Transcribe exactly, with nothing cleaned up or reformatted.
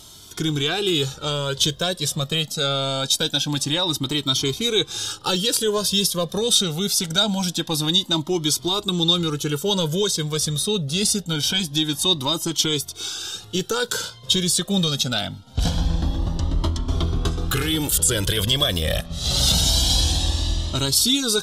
Крым Реалии, э, читать и смотреть, э, читать наши материалы, смотреть наши эфиры. А если у вас есть вопросы, вы всегда можете позвонить нам по бесплатному номеру телефона восемь восемьсот десять ноль шесть девятьсот двадцать шесть. Итак, через секунду начинаем. Крым в центре внимания. Россия